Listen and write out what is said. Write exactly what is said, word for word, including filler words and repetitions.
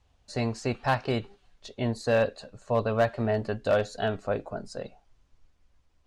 Using the package insert for the recommended dose and frequency.